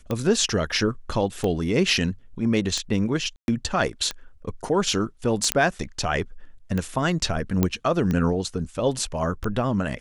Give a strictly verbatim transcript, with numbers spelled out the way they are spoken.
Of this structure, called foliation, we may distinguish two types, a coarser feldspathic type and a fine type in which other minerals than feldspar predominate.